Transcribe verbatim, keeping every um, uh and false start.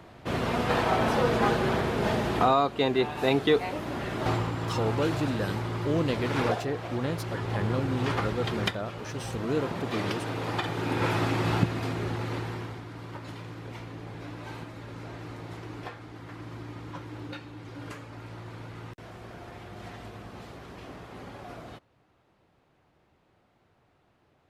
Okay aunty, thank you. Thoubal जिल्ल्यांत ओ नेगेटिव्हाचे उणेच अठ्ठ्याण्णव unit रगत मेळटा अश्यो सगळ्यो रक्तपेढी आसात.